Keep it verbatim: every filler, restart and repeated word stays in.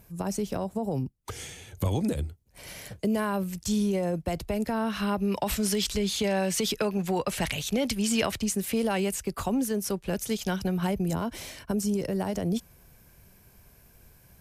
weiß ich auch warum. Warum denn? Na, die Bad-Banker haben offensichtlich äh, sich irgendwo verrechnet. Wie sie auf diesen Fehler jetzt gekommen sind, so plötzlich nach einem halben Jahr, haben sie äh, leider nicht